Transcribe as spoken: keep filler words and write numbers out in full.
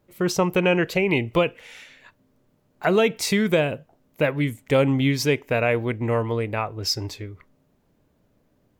for something entertaining. But I like too that that we've done music that I would normally not listen to.